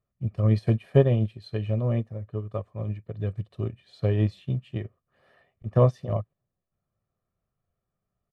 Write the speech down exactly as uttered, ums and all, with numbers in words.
Então isso é diferente, isso aí já não entra naquilo que eu estava falando de perder a virtude, isso aí é instintivo. Então assim, ó